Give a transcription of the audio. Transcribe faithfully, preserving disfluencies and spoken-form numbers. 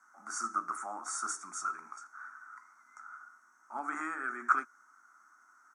This is the default system settings. Over here, if you click